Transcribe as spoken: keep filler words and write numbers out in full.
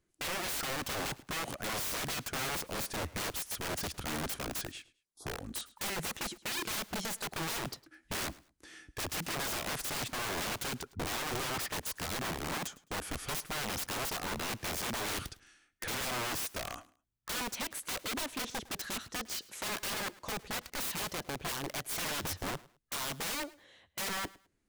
Ihre Sorte Logbuch eines Editors aus dem Herbst zweitausenddreiundzwanzig vor uns. Ein wirklich unglaubliches Dokument. Ja, der Titel dieser Aufzeichnung lautet Braunau statt Skaderland und verfasst war das ganze Arbeit der Siebenmacht Kaya Star. Ein Text, der oberflächlich betrachtet von einem komplett gescheiterten Plan erzählt. Aber, ähm,